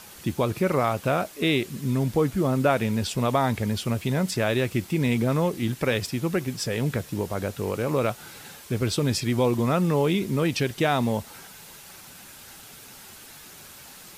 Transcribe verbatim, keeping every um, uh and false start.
di qualche rata e non puoi più andare in nessuna banca, in nessuna finanziaria che ti negano il prestito perché sei un cattivo pagatore. Allora le persone si rivolgono a noi, noi cerchiamo